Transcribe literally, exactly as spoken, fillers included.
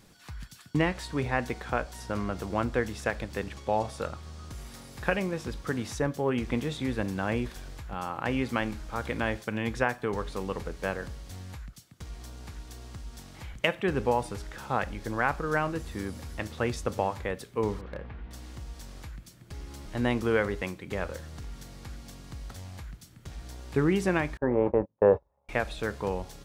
Next, we had to cut some of the one thirty-second inch balsa. Cutting this is pretty simple. You can just use a knife. Uh, I use my pocket knife, but an X-Acto works a little bit better. After the balsa is cut, you can wrap it around the tube and place the bulkheads over it, and then glue everything together. The reason I created this half circle